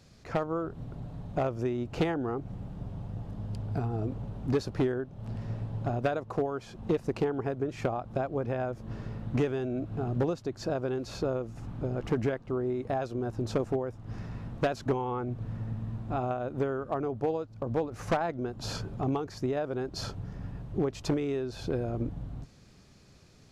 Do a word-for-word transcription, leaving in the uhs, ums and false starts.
cover of the camera um, disappeared. Uh, that, of course, if the camera had been shot, that would have given uh, ballistics evidence of uh, trajectory, azimuth, and so forth. That's gone. Uh, there are no bullet or bullet fragments amongst the evidence, which to me is um,